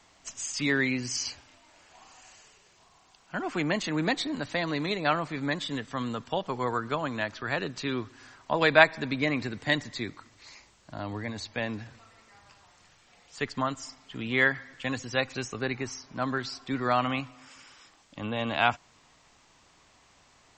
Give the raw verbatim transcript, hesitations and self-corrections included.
series. I don't know if we mentioned, we mentioned it in the family meeting. I don't know if we've mentioned it from the pulpit where we're going next. We're headed to, all the way back to the beginning, to the Pentateuch. Uh, we're going to spend six months to a year. Genesis, Exodus, Leviticus, Numbers, Deuteronomy. And then after